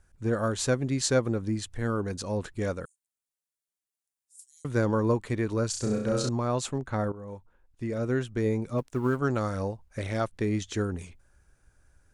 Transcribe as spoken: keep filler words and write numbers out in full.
There are seventy-seven of these pyramids altogether. Four of them are located less than a dozen miles from Cairo, the others being up the River Nile, a half-day's journey.